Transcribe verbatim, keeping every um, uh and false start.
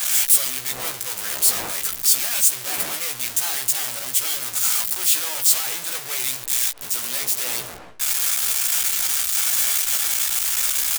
from the Big Brother program. So I'm like, so now it's in the back of my head the entire time that I'm trying to push it off. So I ended up waiting until the next day.